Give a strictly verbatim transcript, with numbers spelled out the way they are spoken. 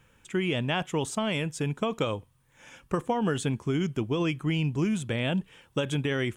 and natural science in cocoa. Performers include the Willie Green Blues Band, legendary